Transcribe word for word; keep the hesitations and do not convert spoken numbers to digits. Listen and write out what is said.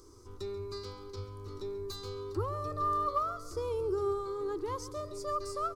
When I was single, I dressed in silk so